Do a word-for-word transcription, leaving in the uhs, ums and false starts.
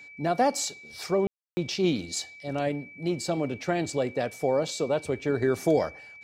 Now that's thrown cheese, and I need someone to translate that for us, so that's what you're here for.